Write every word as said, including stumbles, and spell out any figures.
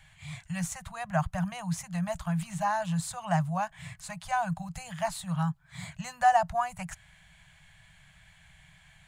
Le site web leur permet aussi de mettre un visage sur la voix, ce qui a un côté rassurant. Linda Lapointe explique